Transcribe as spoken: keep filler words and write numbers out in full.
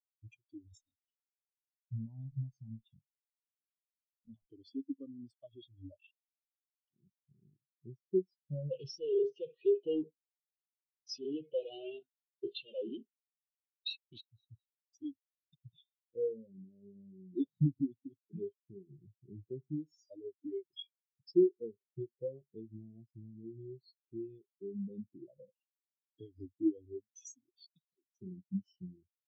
mucho turistas. No es más ancha. No, pero sí ocupan un espacio similar. Es que ese, ese objeto sirve para echar ahí. Sí. Oh, no. Entonces, a lo que su objeto es nada más nada menos que un ventilador. Efectivamente, sí. Excelentísimo.